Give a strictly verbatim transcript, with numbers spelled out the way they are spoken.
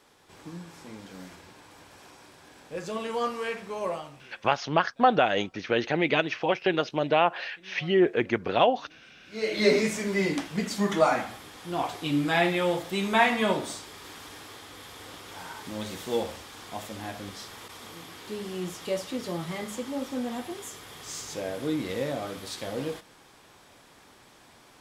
Was macht man da eigentlich? Weil ich kann mir gar nicht vorstellen, dass man da viel äh, gebraucht. Yeah, yeah, he's in the mixed fruit line. Not in manual, the manuals. Noisy floor often happens. Do you use gestures or hand signals when that happens? Sadly, yeah, I discourage it.